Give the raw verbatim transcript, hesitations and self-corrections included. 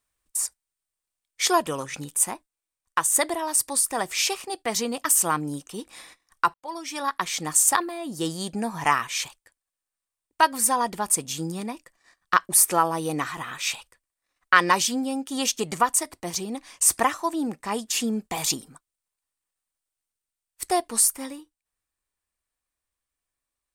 Šla do ložnice a sebrala z postele všechny peřiny a slamníky a položila až na samé její dno hrášek. Pak vzala dvacet žíněnek a ustlala je na hrášek. A na žíněnky ještě dvacet peřin s prachovým kajčím peřím. V té posteli